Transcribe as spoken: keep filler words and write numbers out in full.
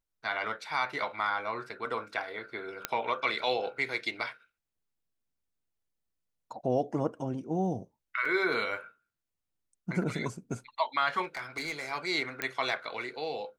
หลายๆรสชาติที่ออกมาแล้วรู้สึกว่าโดนใจก็คือโค้กรสโอริโอพี่เคยกินปะโค้กรสโอริโอ เออมันคือออกมาช่วงกลางปีที่แล้วพี่มันเป็นคอลแลบกับโอริโอ